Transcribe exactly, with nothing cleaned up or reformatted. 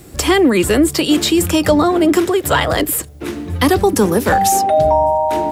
ten reasons to eat cheesecake alone in complete silence. Edible delivers.